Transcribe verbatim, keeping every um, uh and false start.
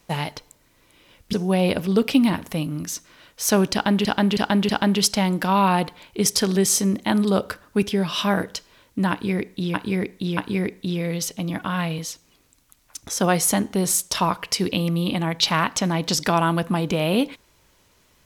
that it's a way of looking at things. So to under to under to under to understand God is to listen and look with your heart, not your ear, your ear, your ears and your eyes. So I sent this talk to Amy in our chat, and I just got on with my day.